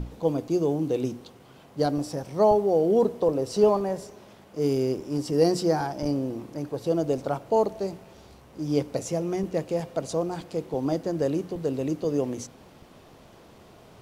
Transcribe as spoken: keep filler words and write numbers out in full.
cometido un delito, llámese robo, hurto, lesiones, eh, incidencia en, en cuestiones del transporte y especialmente aquellas personas que cometen delitos del delito de homicidio.